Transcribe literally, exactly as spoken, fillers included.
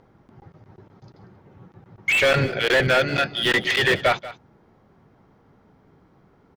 John Lennon y écrit les paroles.